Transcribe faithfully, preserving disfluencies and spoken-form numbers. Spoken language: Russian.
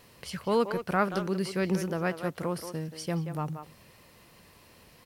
психолог, и правда буду сегодня задавать вопросы всем вам.